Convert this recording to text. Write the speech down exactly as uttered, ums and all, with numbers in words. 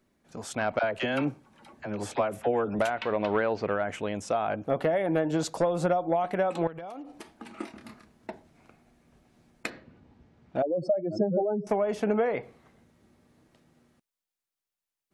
It'll snap back in, and it'll slide forward and backward on the rails that are actually inside. Okay, and then just close it up, lock it up, and we're done. That looks like a simple installation to me.